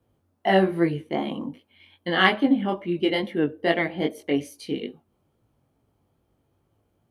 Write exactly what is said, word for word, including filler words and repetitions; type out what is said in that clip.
everything. And I can help you get into a better headspace too.